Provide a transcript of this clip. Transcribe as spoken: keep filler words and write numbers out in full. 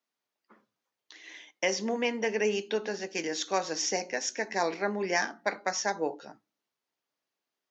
És moment d'agrair totes aquelles coses seques que cal remullar per passar boca.